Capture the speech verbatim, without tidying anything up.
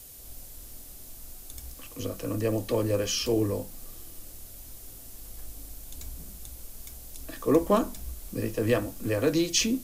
scusate, lo andiamo a togliere solo, eccolo qua, vedete abbiamo le radici,